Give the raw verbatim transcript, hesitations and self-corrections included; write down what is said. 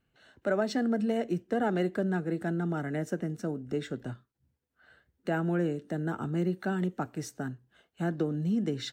प्रवाशांमधल्या इतर अमेरिकन नागरिकांना मारण्याचा त्यांचा उद्देश होता. त्यामुळे त्यांना अमेरिका आणि पाकिस्तान ह्या दोन्ही देश